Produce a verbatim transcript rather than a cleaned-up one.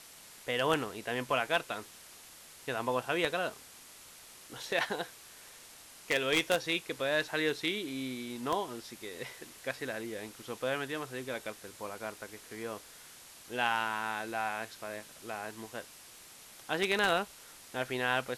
Pero bueno, y también por la carta. Que tampoco sabía, claro. O sea, que lo hizo así, que podía haber salido así y no, así que casi la haría. Incluso podría haber metido más allí que la cárcel por la carta que escribió la, la, ex, la ex mujer. Así que nada, al final pues